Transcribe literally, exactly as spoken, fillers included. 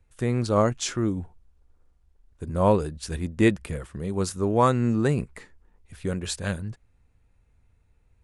Things are true. The knowledge that he did care for me was the one link, if you understand.